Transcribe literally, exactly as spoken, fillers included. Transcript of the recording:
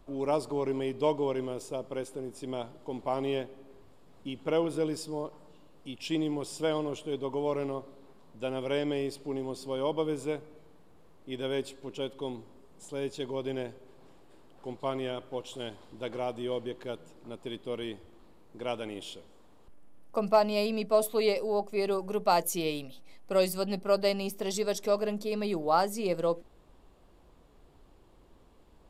u razgovorima i dogovorima sa predstavnicima kompanije i preuzeli smo i činimo sve ono što je dogovoreno da na vreme ispunimo svoje obaveze i da već početkom sledeće godine kompanija počne da gradi objekat na teritoriji grada Niša. Kompanija I M I posluje u okviru grupacije I M I. Proizvodne prodajne istraživačke ogranke imaju u Aziji, Evropi